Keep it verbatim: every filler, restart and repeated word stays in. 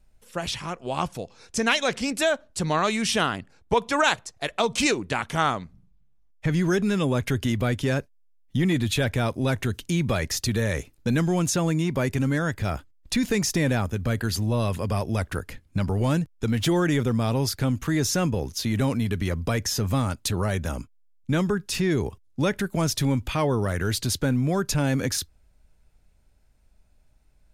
fresh hot waffle. Tonight, La Quinta, tomorrow you shine. Book direct at L Q dot com. Have you ridden an electric e-bike yet? You need to check out Lectric E-Bikes today, the number one selling e-bike in America. Two things stand out that bikers love about Lectric. Number one, the majority of their models come pre-assembled, so you don't need to be a bike savant to ride them. Number two, Lectric wants to empower riders to spend more time exploring